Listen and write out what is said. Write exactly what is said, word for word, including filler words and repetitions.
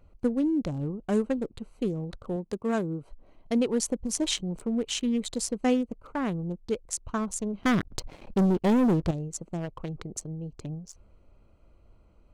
The window overlooked a field called the Grove, and it was the position from which she used to survey the crown of Dick's passing hat in the early days of their acquaintance and meetings.